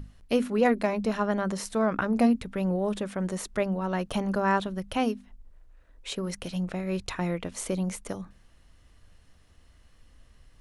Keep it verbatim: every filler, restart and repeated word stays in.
If we are going to have another storm, I'm going to bring water from the spring while I can go out of the cave. She was getting very tired of sitting still.